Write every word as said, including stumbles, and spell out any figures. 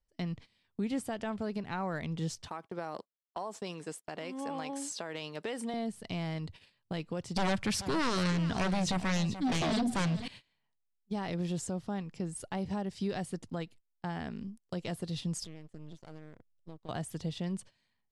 And we just sat down for like an hour and just talked about all things aesthetics Aww. and like starting a business and like what to do after school and all these different things. And yeah, it was just so fun because I've had a few esthet- like um like esthetician students and just other local estheticians